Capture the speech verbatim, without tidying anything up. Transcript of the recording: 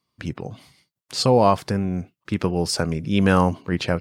people. So often people will send me an email, reach out